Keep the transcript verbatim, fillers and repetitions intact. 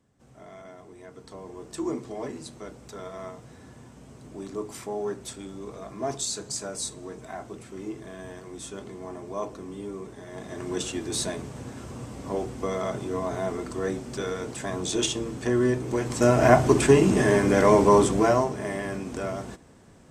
Uh, we have a total of two employees, but uh, we look forward to uh, much success with Appletree, and we certainly want to welcome you and, and wish you the same. Hope uh, you all have a great uh, transition period with uh, Appletree, and that all goes well. And uh,